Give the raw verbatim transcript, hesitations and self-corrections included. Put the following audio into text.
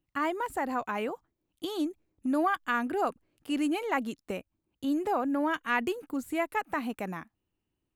ᱟᱭᱢᱟ ᱥᱟᱨᱦᱟᱣ ᱟᱭᱳ, ᱤᱧ ᱱᱚᱶᱟ ᱟᱸᱜᱨᱚᱯ ᱠᱤᱨᱤᱧᱟᱹᱧ ᱞᱟᱹᱜᱤᱫ ᱛᱮ ᱾ ᱤᱧ ᱫᱚ ᱱᱚᱶᱟ ᱟᱹᱰᱤᱧ ᱠᱩᱥᱤᱭᱟᱠᱟᱫ ᱛᱟᱦᱮᱸ ᱠᱟᱱᱟ ᱾